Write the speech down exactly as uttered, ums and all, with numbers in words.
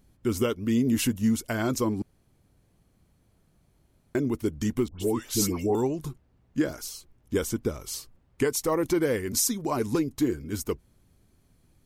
Does that mean you should use ads on and with the deepest voice in the world? Yes. Yes, it does. Get started today and see why LinkedIn is the